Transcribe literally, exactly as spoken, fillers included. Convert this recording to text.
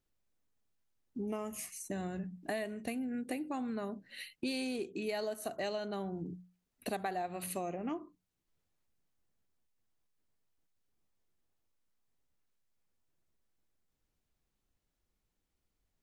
Nossa Senhora. É, não tem, não tem como não. E, e ela, só- ela não trabalhava fora, não?